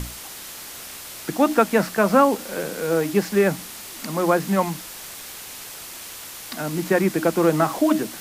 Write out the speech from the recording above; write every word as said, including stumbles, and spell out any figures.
Так вот, как я сказал, если мы возьмем метеориты, которые находят